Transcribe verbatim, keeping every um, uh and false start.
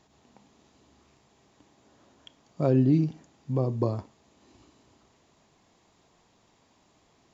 али баба